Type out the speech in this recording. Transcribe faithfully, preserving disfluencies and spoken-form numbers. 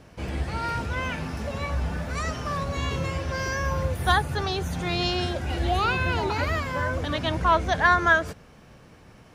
Sesame Street. Yeah, I know. And again calls it Elmo.